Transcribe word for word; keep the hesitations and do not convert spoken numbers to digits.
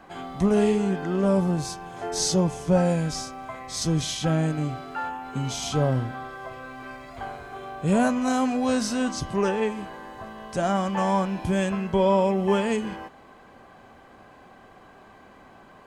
Blade lovers so fast, so shiny and sharp. And them wizards play down on Pinball Way.